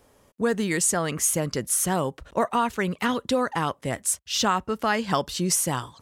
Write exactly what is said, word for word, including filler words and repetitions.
Whether you're selling scented soap or offering outdoor outfits, Shopify helps you sell.